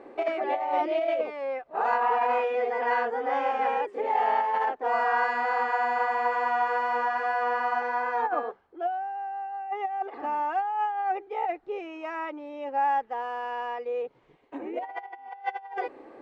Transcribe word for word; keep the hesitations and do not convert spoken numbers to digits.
Ой, из разных цветов. Где они гадали,